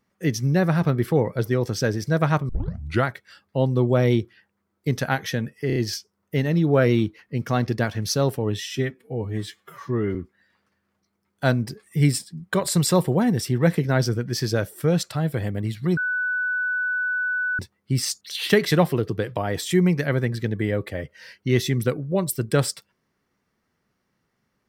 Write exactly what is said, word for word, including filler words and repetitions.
It's never happened before, as the author says. It's never happened. Jack, on the way into action, is in any way inclined to doubt himself or his ship or his crew. And he's got some self-awareness. He recognizes that this is a first time for him, and he's really... He shakes it off a little bit by assuming that everything's going to be okay. He assumes that once the dust